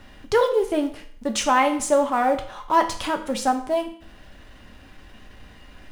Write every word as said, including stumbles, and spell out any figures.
Don't you think the trying so hard ought to count for something?